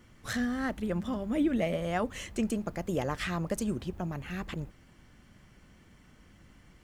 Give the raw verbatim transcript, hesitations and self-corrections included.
ค่ะเตรียมพร้อมไว้อยู่แล้วจริงๆปกติอะราคามันก็จะอยู่ที่ประมาณห้าพัน